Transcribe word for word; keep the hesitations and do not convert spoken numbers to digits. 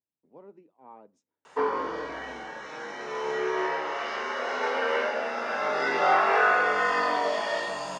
What are the odds?